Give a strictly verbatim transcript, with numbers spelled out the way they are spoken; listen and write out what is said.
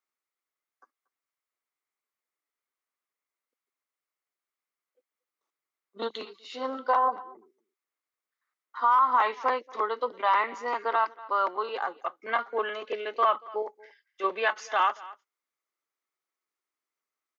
beautician का हाँ, hi-fi थोड़े तो ब्रांड्स हैं, अगर आप वही अ, अपना खोलने के लिए तो आपको जो भी आप स्टाफ